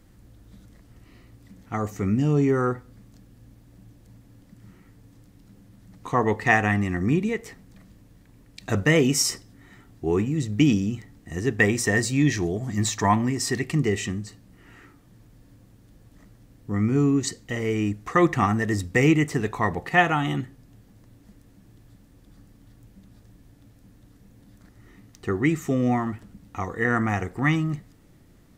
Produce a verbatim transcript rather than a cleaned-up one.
our familiar carbocation intermediate. A base, we'll use B as a base as usual in strongly acidic conditions. Removes a proton that is beta to the carbocation to reform our aromatic ring.